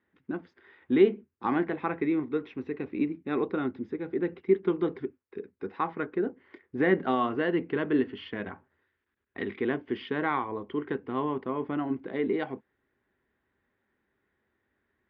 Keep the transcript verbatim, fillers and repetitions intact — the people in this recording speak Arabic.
بتتنفس. ليه عملت الحركة دي ما فضلتش ماسكها في إيدي؟ هي القطة لمّا تمسكها في إيدك كتير تفضل ت ت تتحفرك كده، زائد آه، زائد الكلاب اللي في الشارع، الكلاب في الشارع على طول كانت تهوهو، تهوهو، فأنا قُمت قايل إيه أحط